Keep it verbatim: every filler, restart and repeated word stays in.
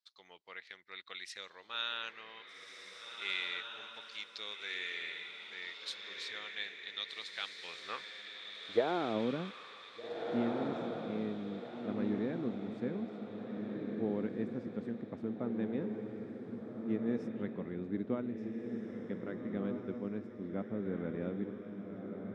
como por ejemplo el Coliseo Romano, eh, un poquito de, de excursión en, en otros campos, ¿no? Ya ahora tienes en la mayoría de los museos, por esta situación que pasó en pandemia, tienes recorridos virtuales, que prácticamente te pones tus gafas de realidad virtual